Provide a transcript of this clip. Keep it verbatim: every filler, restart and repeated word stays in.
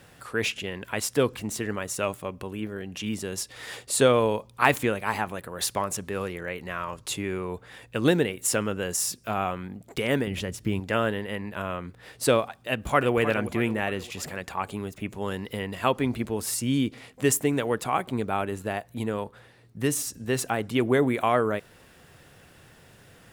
Christian. I still consider myself a believer in Jesus. So I feel like I have like a responsibility right now to eliminate some of this um, damage that's being done. And, and um, so and part of the way that I'm doing that is just kind of talking with people and, and helping people see this thing that we're talking about is that, you know, this, this idea where we are right